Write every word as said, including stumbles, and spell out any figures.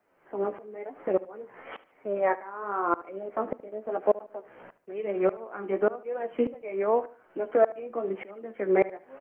son enfermeras, pero bueno, eh, acá en el campo tienen se la puedo pasar. Mire, yo ante todo quiero decirle que yo no estoy aquí en condición de enfermera.